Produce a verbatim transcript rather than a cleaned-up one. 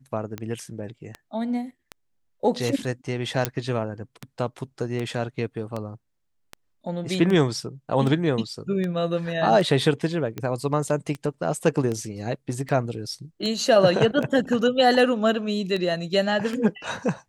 vardı, bilirsin belki. O ne? O kim? Cefret diye bir şarkıcı var hani, Putta Putta diye bir şarkı yapıyor falan. Onu Hiç bilmiyorum. bilmiyor musun? Ha, onu bilmiyor Hiç musun? duymadım yani. Aa, şaşırtıcı belki. Tamam, o zaman sen TikTok'ta az takılıyorsun ya. Hep bizi kandırıyorsun. İnşallah. Ya da takıldığım yerler umarım iyidir yani. Genelde